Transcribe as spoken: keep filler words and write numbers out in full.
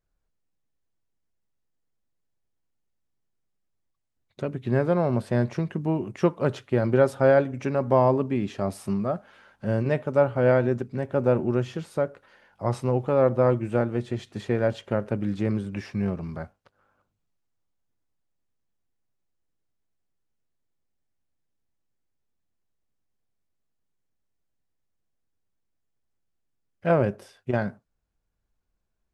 Tabii ki, neden olmasın yani, çünkü bu çok açık yani, biraz hayal gücüne bağlı bir iş aslında. Ee, ne kadar hayal edip ne kadar uğraşırsak aslında o kadar daha güzel ve çeşitli şeyler çıkartabileceğimizi düşünüyorum ben. Evet yani,